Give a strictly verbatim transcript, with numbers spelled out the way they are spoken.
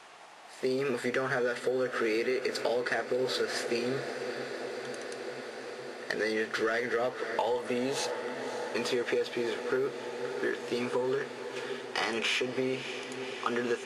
Theme, if you don't have that folder created, it's all capitals, so it's theme. And then you just drag and drop all of these into your P S P's root, your theme folder, and it should be under the